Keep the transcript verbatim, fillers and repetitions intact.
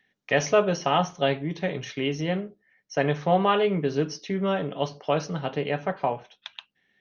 Gessler besaß drei Güter in Schlesien, seine vormaligen Besitztümer in Ostpreußen hatte er verkauft.